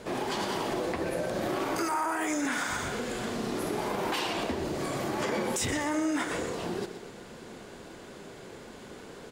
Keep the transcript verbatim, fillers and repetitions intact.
nine, ten.